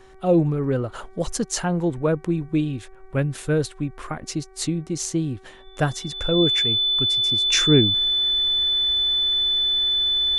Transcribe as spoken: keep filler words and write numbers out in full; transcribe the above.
Oh Marilla, what a tangled web we weave, when first we practice to deceive. That is poetry, but it is true.